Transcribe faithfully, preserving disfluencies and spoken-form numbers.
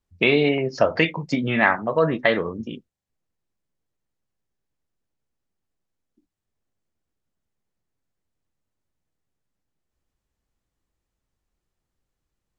Cái sở thích của chị như nào, nó có gì thay đổi không chị?